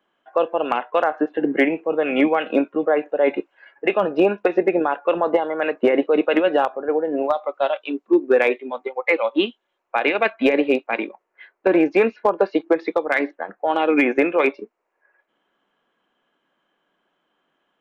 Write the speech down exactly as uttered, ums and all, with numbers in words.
for marker assisted breeding for the new and improved rice variety AD cone gene specific marker मध्ये आमे माने तयारी करि परिबा जा पडरे गोटे नुवा प्रकार इंप्रूव वेराइटी मध्ये गोटे रही पारिबा बा तयारी हेई Paribas the reasons for the sequencing of rice plant कोन आरो रीजन रही छी